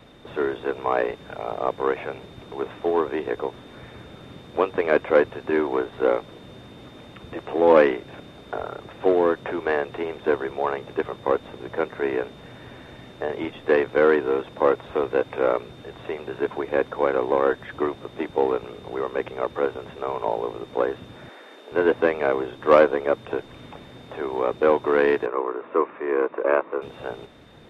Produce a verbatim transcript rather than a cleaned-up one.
in my uh, operation with four vehicles. One thing I tried to do was uh, deploy uh, four two-man teams every morning to different parts of the country, and and each day vary those parts so that um, it seemed as if we had quite a large group of people and we were making our presence known all over the place. Another thing, I was driving up to to uh, Belgrade and over to Sofia, to Athens, and